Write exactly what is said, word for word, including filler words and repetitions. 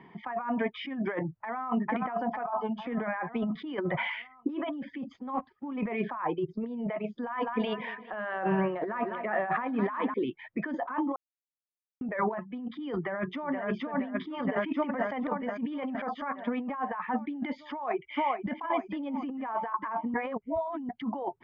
five hundred children, around three thousand five hundred children are being killed. Even if it's not fully verified, it means that it's likely, um, like, uh, highly likely, because UNRWA who have been killed, there are journalists who have been killed, fifty percent of the civilian infrastructure in Gaza has been destroyed. The Palestinians in Gaza have want to go